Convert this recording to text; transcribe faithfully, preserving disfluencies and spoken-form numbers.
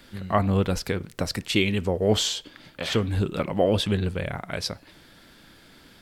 mm. og noget, der skal, der skal tjene vores ja. sundhed, eller vores velvære, altså.